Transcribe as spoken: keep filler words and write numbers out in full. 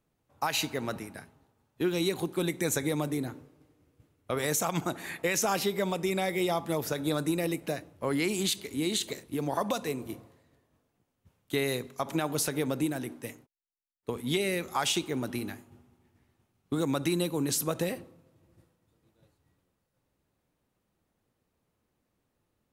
आशिक Medina, क्योंकि ये खुद को लिखते हैं सगे मदीना। अब ऐसा ऐसा आशिक मदीना है कि ये आपने सगे मदीना लिखता है। और यही इश्क ये इश्क है, ये मोहब्बत है इनकी कि अपने आप को सगे मदीना लिखते हैं। तो ये आशिक मदीना है, क्योंकि मदीने को निस्बत है